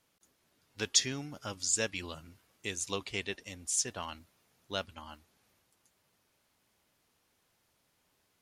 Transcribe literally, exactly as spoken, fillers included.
The tomb of Zebulun is located in Sidon, Lebanon.